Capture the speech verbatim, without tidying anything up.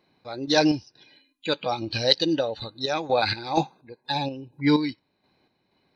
vạn dân, cho toàn thể tín đồ Phật giáo hòa hảo được an vui.